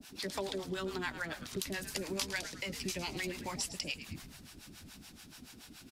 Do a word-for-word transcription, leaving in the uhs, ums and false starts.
your folder will not rip, because it will rip if you don't reinforce the tape.